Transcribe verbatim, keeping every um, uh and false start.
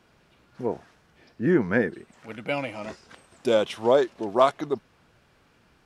Well, you maybe. With the bounty hunter. That's right. We're rocking the